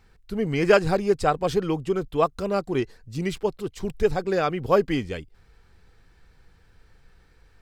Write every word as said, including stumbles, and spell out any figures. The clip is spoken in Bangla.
তুমি মেজাজ হারিয়ে চারপাশের লোকজনের তোয়াক্কা না করে জিনিসপত্র ছুঁড়তে থাকলে আমি ভয় পেয়ে যাই।